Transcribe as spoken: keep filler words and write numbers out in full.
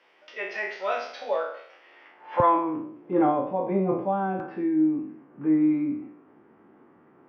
it takes less torque from, you know, being applied to the